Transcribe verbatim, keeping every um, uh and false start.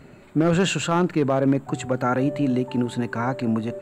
मैं उसे सुशांत के बारे में कुछ बता रही थी, लेकिन उसने कहा कि मुझे